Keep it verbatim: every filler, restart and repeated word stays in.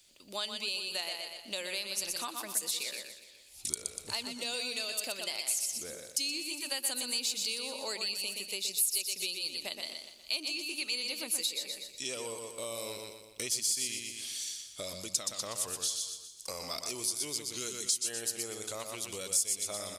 One being that Notre Dame was in a conference this year. Yeah. I know you know what's coming next. Yeah. Do you think that that's something they should do, or do you think that they should stick to being independent? And do you think it made a difference this year? Yeah, well, um, A C C, uh, big time conference. Um, I, it was it was a good experience being in the conference, but at the same time,